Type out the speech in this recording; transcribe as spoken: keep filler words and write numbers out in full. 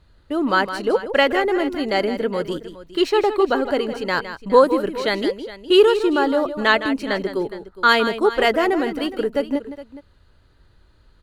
మార్చిలో ప్రధానమంత్రి నరేంద్ర మోదీ కిషడకు బహుకరించిన బోధి వృక్షాన్ని హిరోషిమాలో నాటించినందుకు ఆయనకు ప్రధానమంత్రి కృతజ్ఞతలు